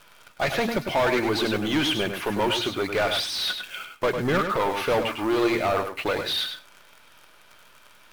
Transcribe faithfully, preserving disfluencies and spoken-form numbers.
I think the party was an amusement for most of the guests, but Mirko felt really out of place.